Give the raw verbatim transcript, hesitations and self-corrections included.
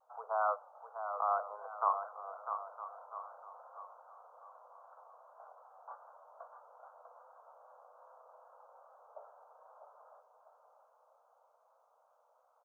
we have we have uh, in the trunk. In the trunk.